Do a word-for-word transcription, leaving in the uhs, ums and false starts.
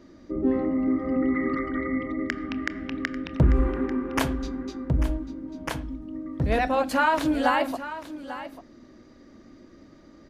Reportagen live.